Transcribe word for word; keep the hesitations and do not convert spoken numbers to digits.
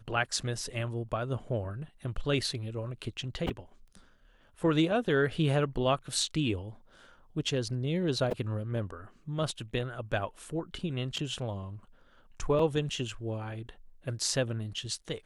blacksmith's anvil by the horn and placing it on a kitchen table. For the other he had a block of steel, which, as near as I can remember, must have been about fourteen inches long, twelve inches wide, and seven inches thick.